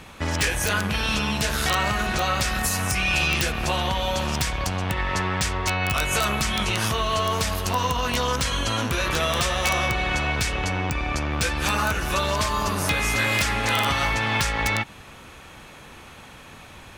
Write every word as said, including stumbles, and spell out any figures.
Cause I need a chalbach tzir a pom Azam yichov poyon bedam Beparvoz